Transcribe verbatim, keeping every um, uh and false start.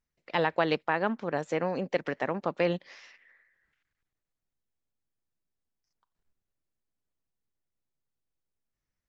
a la cual le pagan por hacer un, interpretar un papel.